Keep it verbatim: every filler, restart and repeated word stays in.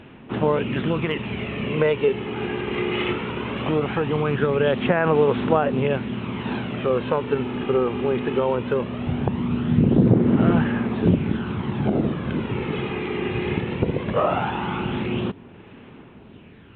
For it, just look at it, make it. Glue the friggin' wings over there. Channel a little slot in here, so there's something for the wings to go into. Uh, just, uh.